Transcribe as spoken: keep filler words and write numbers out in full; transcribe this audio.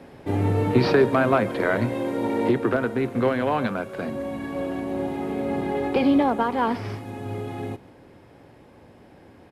He saved my life, Terry. He prevented me from going along in that thing. Did he know about us?